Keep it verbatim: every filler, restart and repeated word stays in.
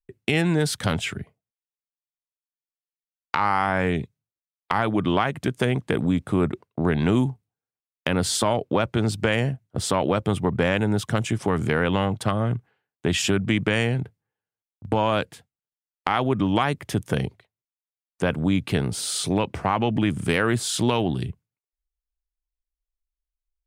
in this country, I I would like to think that we could renew an assault weapons ban. Assault weapons were banned in this country for a very long time. They should be banned. But I would like to think that we can slow, probably very slowly